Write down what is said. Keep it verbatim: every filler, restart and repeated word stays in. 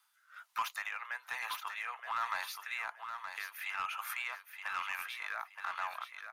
Posteriormente estudió una maestría en filosofía en la Universidad Anáhuac.